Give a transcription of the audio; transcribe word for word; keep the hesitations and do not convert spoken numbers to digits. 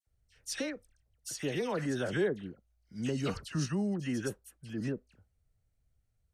Tu sais, c'est rien, on les aveugle, mais il y a toujours des limites.